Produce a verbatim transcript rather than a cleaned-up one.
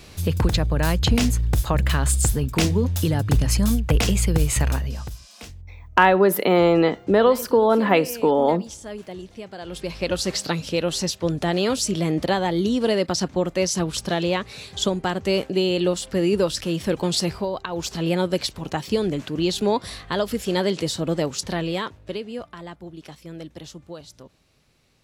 Escucha por iTunes, podcasts de Google y la aplicación de S B S Radio. I was in middle school and high school. Una visa vitalicia para los viajeros extranjeros espontáneos y la entrada libre de pasaportes a Australia son parte de los pedidos que hizo el Consejo Australiano de Exportación del Turismo a la Oficina del Tesoro de Australia previo a la publicación del presupuesto.